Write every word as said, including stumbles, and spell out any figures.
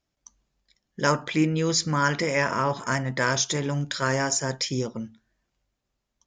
Laut Plinius malte er auch eine Darstellung dreier Satyrn.